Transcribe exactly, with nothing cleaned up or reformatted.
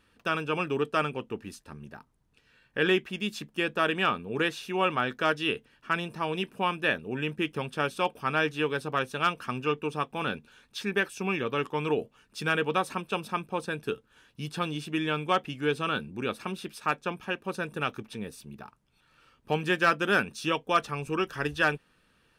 다는 점을 노렸다는 것도 비슷합니다. 엘에이피디 집계에 따르면 올해 시월 말까지 한인타운이 포함된 올림픽 경찰서 관할 지역에서 발생한 강절도 사건은 칠백이십팔 건으로 지난해보다 삼 점 삼 퍼센트, 이천이십일 년과 비교해서는 무려 삼십사 점 팔 퍼센트나 급증했습니다. 범죄자들은 지역과 장소를 가리지 않고